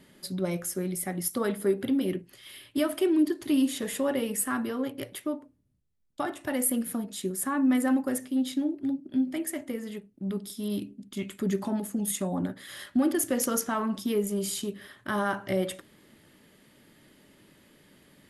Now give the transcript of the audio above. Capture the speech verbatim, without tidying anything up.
do EXO, ele se alistou, ele foi o primeiro. E eu fiquei muito triste, eu chorei, sabe? Eu, le- eu, tipo, pode parecer infantil, sabe? Mas é uma coisa que a gente não, não, não tem certeza de, do que, de, tipo, de como funciona. Muitas pessoas falam que existe, ah, é, tipo,